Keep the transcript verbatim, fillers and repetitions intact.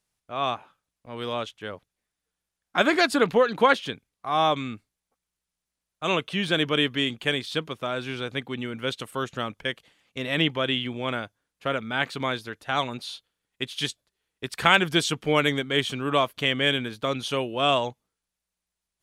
Ah, oh, we lost Joe. I think that's an important question. Um, I don't accuse anybody of being Kenny sympathizers. I think when you invest a first-round pick in anybody, you want to try to maximize their talents. It's just, it's kind of disappointing that Mason Rudolph came in and has done so well